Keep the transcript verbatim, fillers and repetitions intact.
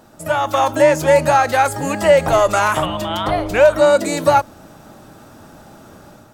Stop a place where God just put a comma. No go give up.